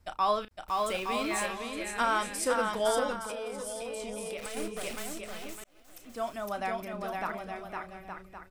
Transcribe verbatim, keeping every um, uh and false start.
all of all savings. All yeah. savings. Um, so the goal, um, so the goal is to get my get my get my. I don't know whether I'm going to go back, back, back, back, back, back.